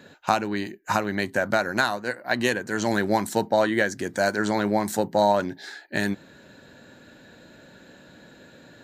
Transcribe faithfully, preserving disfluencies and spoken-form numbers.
how do we how do we make that better? Now, there, I get it. There's only one football. You guys get that. There's only one football, and and